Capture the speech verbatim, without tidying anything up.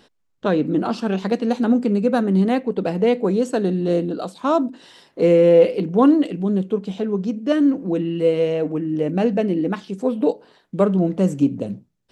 طيب من اشهر الحاجات اللي احنا ممكن نجيبها من هناك وتبقى هدايا كويسه لل- للاصحاب، آه، البن البن التركي حلو جدا، وال- والملبن اللي محشي فستق برضو ممتاز جدا.